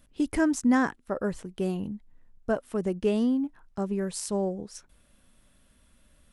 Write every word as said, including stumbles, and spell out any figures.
He comes not for earthly gain, but for the gain of your souls.